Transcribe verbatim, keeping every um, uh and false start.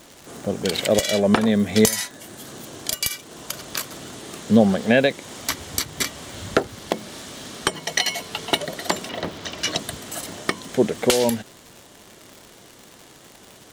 A little bit of aluminium here, non-magnetic. Put the core on.